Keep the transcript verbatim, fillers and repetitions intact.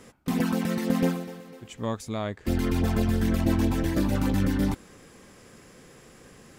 which works like